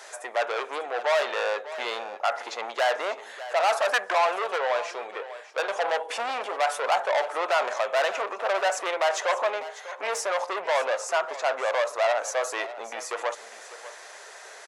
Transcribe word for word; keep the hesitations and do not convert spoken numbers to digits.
و دارید روی موبایل توی این اپلیکیشن میگردیم فقط ساعت دانلود رو نشون میده، ولی خب ما پینگ و سرعت آپلود هم میخوایم. برای اینکه دو تا رو به دست بیاریم بعد چیکار کنیم؟ روی سه نقطه بالا سمت چپ یا راست بر اساس انگلیسی یا فارسی